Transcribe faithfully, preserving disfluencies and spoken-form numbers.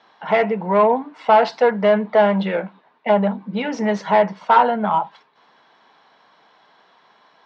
had grown faster than Tangier, and business had fallen off.